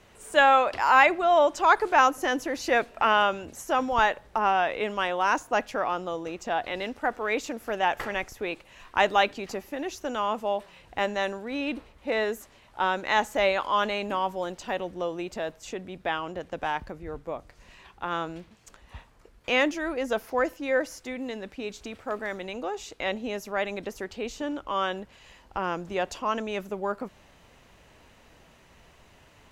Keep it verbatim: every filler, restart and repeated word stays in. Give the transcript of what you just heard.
So I will talk about censorship um, somewhat uh, in my last lecture on Lolita, and in preparation for that for next week, I'd like you to finish the novel and then read his um, essay on a novel entitled Lolita. It should be bound at the back of your book. Um, Andrew is a fourth year student in the PhD program in English, and he is writing a dissertation on um, the autonomy of the work of